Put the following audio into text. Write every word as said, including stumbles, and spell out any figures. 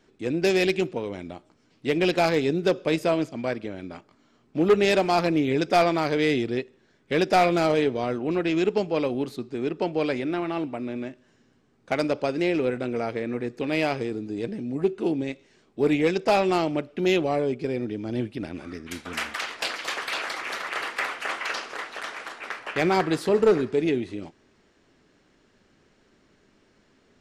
எந்த வேலைக்கும் போக வேண்டாம், எங்களுக்காக எந்த பைசாவும் சம்பாதிக்க வேண்டாம், முழு நேரமாக நீ எழுத்தாளனாகவே இரு, எழுத்தாளனாகவே வாழ், உன்னுடைய விருப்பம் போல ஊர் சுத்து, விருப்பம் போல என்ன வேணாலும் பண்ணுன்னு கடந்த பதினேழு வருடங்களாக என்னுடைய துணையாக இருந்து என்னை முழுக்கவுமே ஒரு எழுத்தாளனாக மட்டுமே வாழ வைக்கிற என்னுடைய மனைவிக்கு நான் நன்றி தெரிவிக்கிறேன். ஏன்னா அப்படி சொல்றது பெரிய விஷயம்.